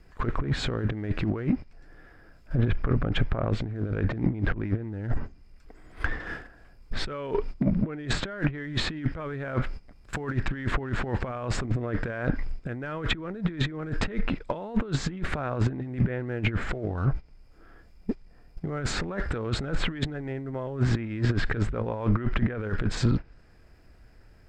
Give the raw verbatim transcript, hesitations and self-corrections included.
quickly. Sorry to make you wait. I just put a bunch of piles in here that I didn't mean to leave in there. So when you start here, you see you probably have forty-three, forty-four files, something like that. And now what you want to do is you want to take all those Z files in Indie Band Manager four. You want to select those, and that's the reason I named them all with Z's, is because they'll all group together if it's